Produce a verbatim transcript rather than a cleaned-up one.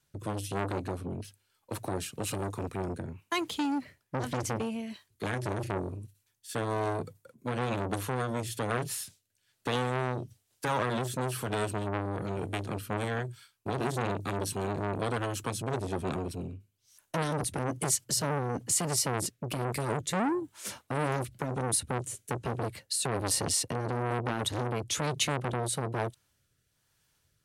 across the U K government. Of course, also welcome, Priyanka. Thank you. Lovely to be here. Glad to have you. So, Marina, before we start, can you tell our listeners, for those maybe who are a bit unfamiliar, what is an ombudsman and what are the responsibilities of an ombudsman? An ombudsman is someone citizens can go to when you have problems with the public services. And not only about how they treat you, but also about